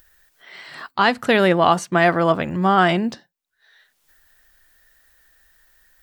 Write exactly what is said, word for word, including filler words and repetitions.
I've clearly lost my ever-loving mind.